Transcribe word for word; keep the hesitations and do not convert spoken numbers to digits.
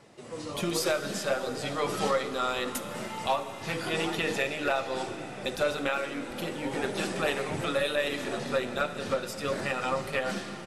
two seven seven, zero four eight nine. I'll take any kids, any level. It doesn't matter. You can, you can have just played a ukulele, you can have played nothing but a steel pan, I don't care.